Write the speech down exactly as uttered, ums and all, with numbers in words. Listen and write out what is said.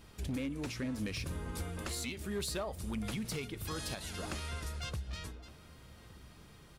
manual transmission. See it for yourself when you take it for a test drive.